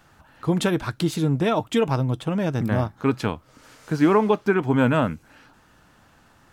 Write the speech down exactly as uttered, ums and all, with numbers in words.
검찰이 받기 싫은데 억지로 받은 것처럼 해야 된다. 네, 그렇죠. 그래서 이런 것들을 보면은